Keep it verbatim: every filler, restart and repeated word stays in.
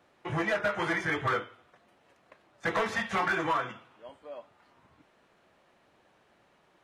Venir attaquer aux élites, c'est le problème. C'est comme si tu tremblais devant Ali.